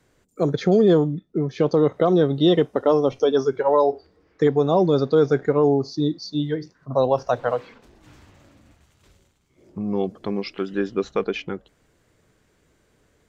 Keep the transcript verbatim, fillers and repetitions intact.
А почему мне в, в чертогах камня в Гере показано, что я не закрывал трибунал, но зато я закрыл си ее ласта, короче? Ну, потому что здесь достаточно...